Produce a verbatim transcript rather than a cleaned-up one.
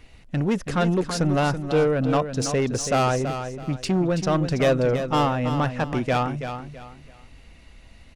And with kind looks and laughter, and naught to say beside, we two went on together, I and my happy guy.